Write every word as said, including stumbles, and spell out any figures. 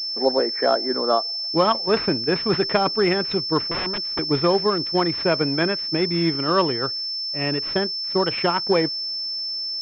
Lovely chat, you know that. Well, listen, this was a comprehensive performance. It was over in twenty-seven minutes, maybe even earlier, and it sent sort of shockwave